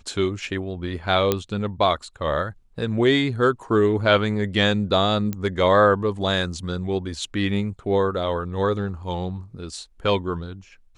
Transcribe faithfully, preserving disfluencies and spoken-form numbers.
Two, she will be housed in a boxcar, and we, her crew, having again donned the garb of landsmen, will be speeding toward our northern home, this pilgrimage.